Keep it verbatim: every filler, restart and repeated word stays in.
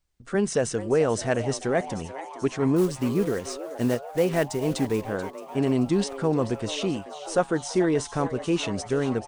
Princess of Wales had a hysterectomy, which removes the uterus, and that they had to intubate her in an induced coma because she suffered serious complications during the